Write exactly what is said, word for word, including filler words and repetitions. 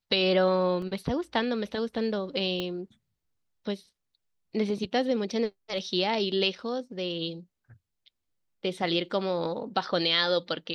pero me está gustando, me está gustando. Em, pues necesitas de mucha energía y lejos de, de salir como bajoneado porque